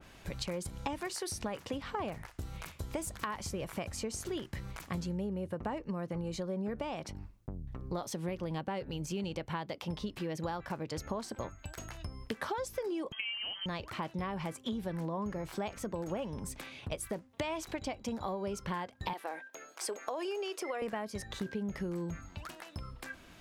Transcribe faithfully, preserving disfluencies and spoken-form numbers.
Temperature is ever so slightly higher. This actually affects your sleep, and you may move about more than usual in your bed. Lots of wriggling about means you need a pad that can keep you as well covered as possible. Because the new Night Pad now has even longer flexible wings, it's the best protecting always pad ever. So all you need to worry about is keeping cool.